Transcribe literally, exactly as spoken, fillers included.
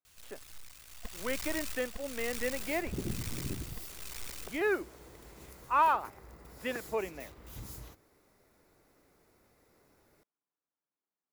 Wicked and sinful men didn't get him. You, I, didn't put him there.